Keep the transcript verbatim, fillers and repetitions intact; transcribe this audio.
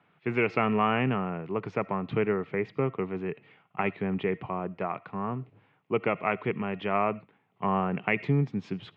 Visit us online. Uh, look us up on Twitter or Facebook, or visit I Q M J pod dot com. Look up I Quit My Job on iTunes and subscribe.